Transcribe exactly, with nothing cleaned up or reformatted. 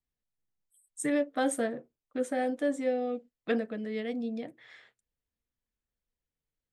Sí me pasa. O sea, antes yo, bueno, cuando yo era niña,